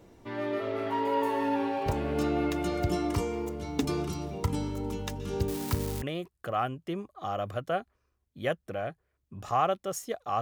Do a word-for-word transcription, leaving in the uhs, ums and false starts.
क्रान्तिम् आरभत, यत्र भारतस्य